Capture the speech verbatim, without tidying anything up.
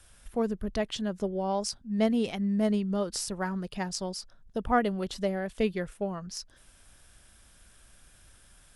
For the protection of the walls, many and many moats surround the castles, the part in which they are a figure forms.